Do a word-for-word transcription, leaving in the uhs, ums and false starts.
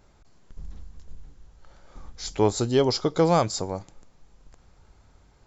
что за девушка казанцева